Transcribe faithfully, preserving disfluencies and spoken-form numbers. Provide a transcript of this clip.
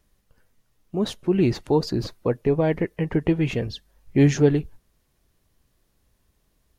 Most police forces were divided into divisions, usually